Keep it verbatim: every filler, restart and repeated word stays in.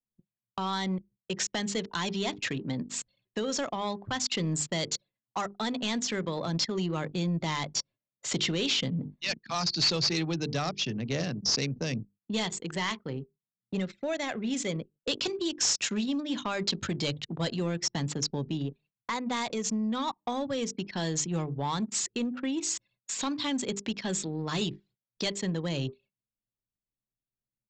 on expensive I V F treatments? Those are all questions that are unanswerable until you are in that situation. Yeah, cost associated with adoption. Again, same thing. Yes, exactly. You know, for that reason, it can be extremely hard to predict what your expenses will be. And that is not always because your wants increase. Sometimes it's because life gets in the way.